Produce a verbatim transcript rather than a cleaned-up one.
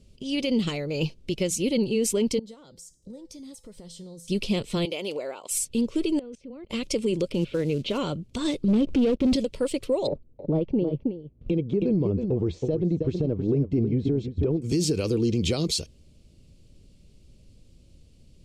You didn't hire me because you didn't use LinkedIn Jobs. LinkedIn has professionals you can't find anywhere else, including those who aren't actively looking for a new job, but might be open to the perfect role, like me. Like me. In a given In month, given over seventy percent of LinkedIn users don't visit other leading job sites.